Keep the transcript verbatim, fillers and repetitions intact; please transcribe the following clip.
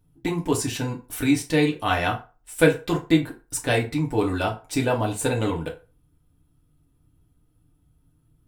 ടിംഗ് position freestyle ആയ ഫെൽത്തുർട്ടിഗ് skating പോലുള്ള ചില മത്സരങ്ങളുണ്ട്.